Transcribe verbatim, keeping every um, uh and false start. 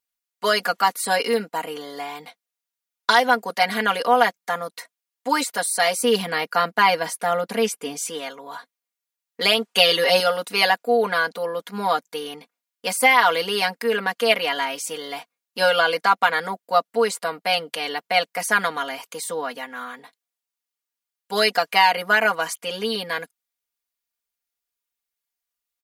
Poika katsoi ympärilleen. Aivan kuten hän oli olettanut, puistossa ei siihen aikaan päivästä ollut ristin sielua. Lenkkeily ei ollut vielä kuunaan tullut muotiin, ja sää oli liian kylmä kerjäläisille, joilla oli tapana nukkua puiston penkeillä pelkkä sanomalehti suojanaan. Poika kääri varovasti liinan